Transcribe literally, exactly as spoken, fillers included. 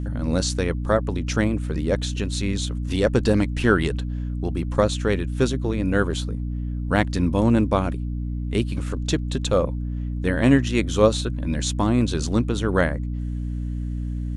unless they have properly trained for the exigencies of the epidemic period, will be prostrated physically and nervously, racked in bone and body, aching from tip to toe, their energy exhausted and their spines as limp as a rag.